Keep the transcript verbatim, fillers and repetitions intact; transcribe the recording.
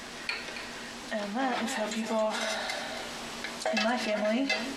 And that is how people in my family